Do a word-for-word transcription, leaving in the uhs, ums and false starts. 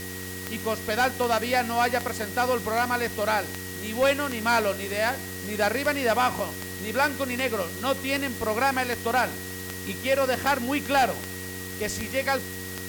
y Cospedal todavía no haya presentado el programa electoral, ni bueno ni malo, ni de, ni de arriba ni de abajo, ni blanco ni negro, no tienen programa electoral. Y quiero dejar muy claro que si llega el